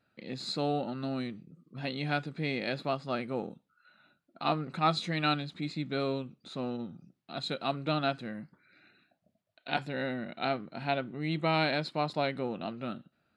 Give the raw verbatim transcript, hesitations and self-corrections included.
It's so annoying. You have to pay Xbox Live Gold. I'm concentrating on this P C build, so I said I'm done after. After I've had a rebuy Xbox Live Gold, I'm done.